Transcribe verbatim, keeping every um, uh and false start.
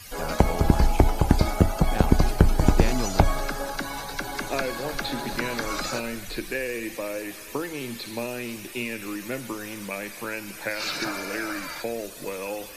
I want to begin our time today by bringing to mind and remembering my friend Pastor Larry Caldwell.